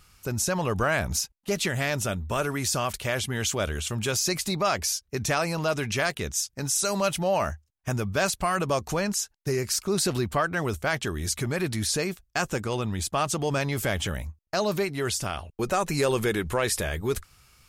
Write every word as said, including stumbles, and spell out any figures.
than similar brands. Get your hands on buttery soft cashmere sweaters from just sixty bucks, Italian leather jackets, and so much more. And the best part about Quince, they exclusively partner with factories committed to safe, ethical, and responsible manufacturing. Elevate your style without the elevated price tag with